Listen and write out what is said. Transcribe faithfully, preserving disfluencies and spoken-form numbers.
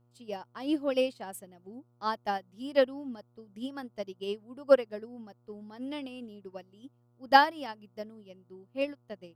ಶ್ರೀಯ ಐಹೊಳೆ ಶಾಸನವು ಆತ ಧೀರರು ಮತ್ತು ಧೀಮಂತರಿಗೆ ಉಡುಗೊರೆಗಳು ಮತ್ತು ಮನ್ನಣೆ ನೀಡುವಲ್ಲಿ ಉದಾರಿಯಾಗಿದ್ದನು ಎಂದು ಹೇಳುತ್ತದೆ.